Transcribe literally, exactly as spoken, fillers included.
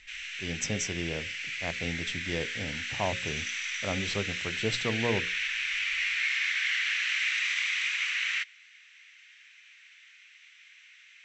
the intensity of caffeine that you get in coffee, but I'm just looking for just a little.